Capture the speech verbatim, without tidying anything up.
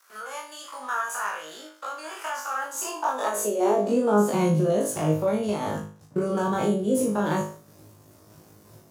Melanie Kumalasari, pemilik restoran Simpang Asia di Los Angeles, California. Nama ini Simpang Asia